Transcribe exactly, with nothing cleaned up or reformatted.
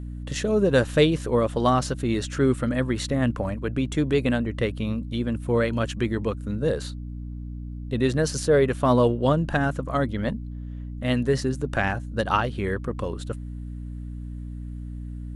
To show that a faith or a philosophy is true from every standpoint would be too big an undertaking even for a much bigger book than this. It is necessary to follow one path of argument, and this is the path that I here propose to follow.